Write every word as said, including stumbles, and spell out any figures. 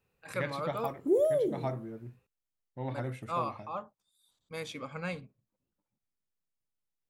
اخر جاتش في معركه. حرب، ما كانش في حرب يا ابني. هو ما ما- حاربش، مش هو اه اللي حارب. حرب. ماشي، يبقى حنين.